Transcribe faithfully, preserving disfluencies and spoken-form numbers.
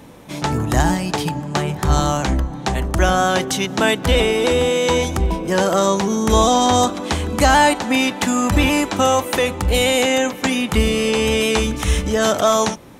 You light in my heart and brighten my day. Ya Allah, guide me to be perfect every day. Ya Allah.